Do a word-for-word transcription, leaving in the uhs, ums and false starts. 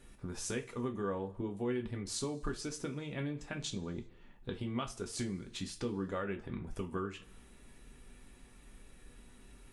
for the sake of a girl who avoided him so persistently and intentionally that he must assume that she still regarded him with aversion.